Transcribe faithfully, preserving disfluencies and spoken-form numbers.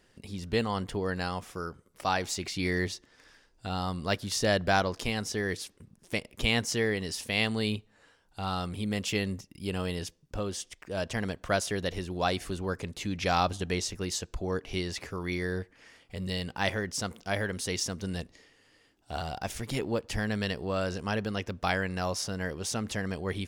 He's been on tour now for five, six years. Um, like you said, battled cancer, his fa- cancer in his family. Um, he mentioned, you know, in his post-tournament uh, presser that his wife was working two jobs to basically support his career. And then I heard some, I heard him say something that uh, I forget what tournament it was. It might have been like the Byron Nelson, or it was some tournament where he